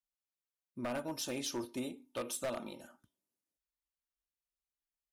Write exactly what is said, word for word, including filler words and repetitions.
Van aconseguir sortir tots de la mina.